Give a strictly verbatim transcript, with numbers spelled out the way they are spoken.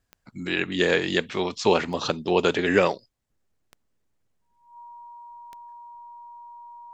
也也也不做什么很多的这个任务。